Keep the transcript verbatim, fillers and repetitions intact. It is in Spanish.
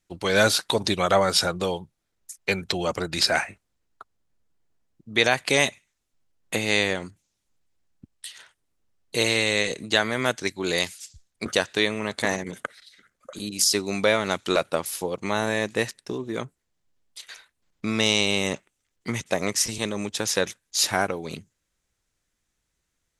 tú puedas continuar avanzando en tu aprendizaje. Vieras que eh, eh, ya me matriculé, ya estoy en una academia y según veo en la plataforma de, de estudio, me, me están exigiendo mucho hacer shadowing.